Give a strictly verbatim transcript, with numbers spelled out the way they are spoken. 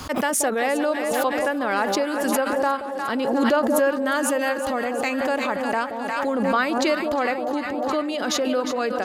आतां सगळे लोक फक्त नळाचेरूच जगता आनी उदक जर ना जाल्यार थोडे टँकर हाडटा पूण बांयचेर थोडे खूब कमी अशे लोक वयता